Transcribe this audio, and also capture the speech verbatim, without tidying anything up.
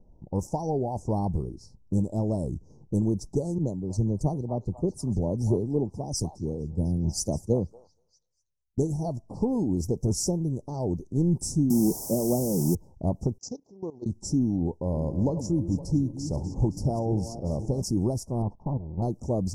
or follow-off robberies in L A in which gang members, and they're talking about the Crips and Bloods, a little classic uh, gang stuff there, they have crews that they're sending out into L A, uh, particularly to uh, luxury boutiques, uh, hotels, uh, fancy restaurants, nightclubs,